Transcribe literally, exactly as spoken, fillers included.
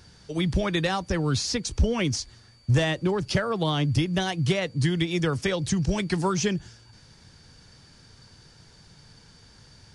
We pointed out there were six points that North Carolina did not get due to either a failed two-point conversion